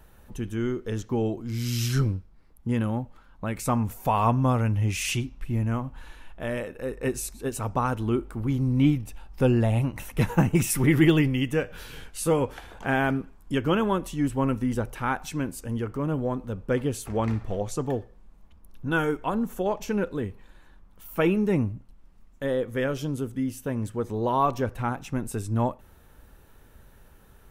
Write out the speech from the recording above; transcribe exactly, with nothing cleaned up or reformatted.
to do is go zoom, you know, like some farmer and his sheep, you know. Uh, it's it's a bad look. We need the length, guys. We really need it. So um, you're going to want to use one of these attachments, and you're going to want the biggest one possible. Now, unfortunately, finding uh, versions of these things with large attachments is not